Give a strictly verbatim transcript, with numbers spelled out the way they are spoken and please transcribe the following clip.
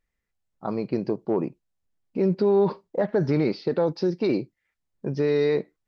আমি কিন্তু পড়ি। কিন্তু একটা জিনিস সেটা হচ্ছে কি, যে